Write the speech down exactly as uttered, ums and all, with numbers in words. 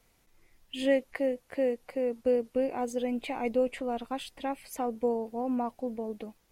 Ж К К К Б Б азырынча айдоочуларга штраф салбоого макул болду.